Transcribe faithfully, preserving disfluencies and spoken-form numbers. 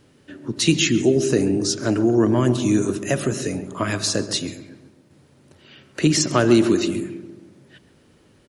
will teach you all things and will remind you of everything I have said to you. Peace I leave with you.